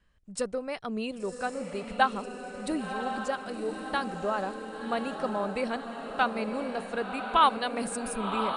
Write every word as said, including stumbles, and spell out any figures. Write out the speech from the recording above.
ਜਦੋਂ ਮੈਂ ਅਮੀਰ ਲੋਕਾਂ ਨੂੰ ਦੇਖਦਾ ਹਾਂ ਜੋ ਯੋਗ ਜਾਂ ਅਯੋਗ ਢੰਗ ਦੁਆਰਾ ਮਨੀ ਕਮਾਉਂਦੇ ਹਨ ਤਾਂ ਮੈਨੂੰ ਨਫ਼ਰਤ ਦੀ ਭਾਵਨਾ ਮਹਿਸੂਸ ਹੁੰਦੀ ਹੈ।